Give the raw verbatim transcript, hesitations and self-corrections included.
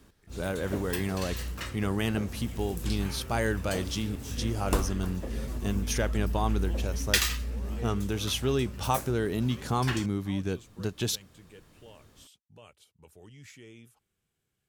everywhere, you know, like, you know, random people being inspired by G- jihadism and, and strapping a bomb to their chest. Like, um, there's this really popular indie comedy movie that, that just... But before you shave...